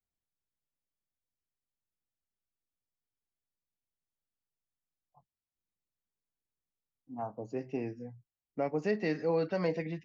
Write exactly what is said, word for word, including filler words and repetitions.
Ah, com certeza. Não, com certeza. Eu, eu também, você acredita